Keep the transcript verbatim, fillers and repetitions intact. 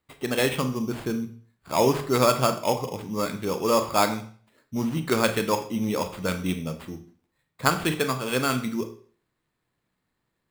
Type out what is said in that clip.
generell schon so ein bisschen rausgehört hat, auch aus unseren Entweder-Oder-Fragen, Musik gehört ja doch irgendwie auch zu deinem Leben dazu. Kannst du dich denn noch erinnern, wie du